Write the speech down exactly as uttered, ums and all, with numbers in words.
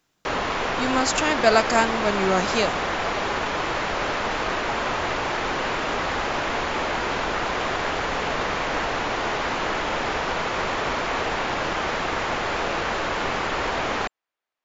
You must try belacan when you are here.